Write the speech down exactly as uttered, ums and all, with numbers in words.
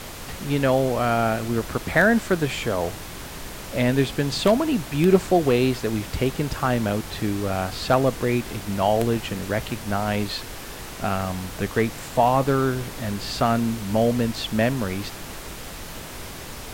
you know, uh, we were preparing for the show, and there's been so many beautiful ways that we've taken time out to uh, celebrate, acknowledge, and recognize um, the great father and son moments, memories